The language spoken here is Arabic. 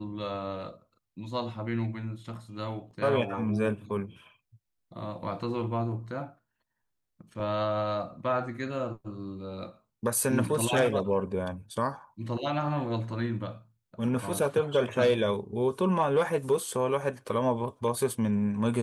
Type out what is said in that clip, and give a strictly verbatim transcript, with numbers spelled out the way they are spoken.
مصالحة بينه وبين الشخص ده طب وبتاع يا عم و... زي الفل. آه، واعتذروا لبعض وبتاع. فبعد كده ال- بس النفوس طلعنا شايلة بقى، برضه يعني، صح؟ طلعنا احنا الغلطانين بقى. والنفوس خلاص هتفضل شايلة، وطول ما الواحد، بص، هو الواحد طالما باصص من وجهة